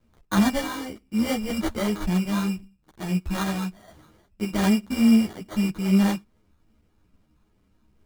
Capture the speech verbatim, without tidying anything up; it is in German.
Aber hier sind äh, ein paar Gedanken zu dem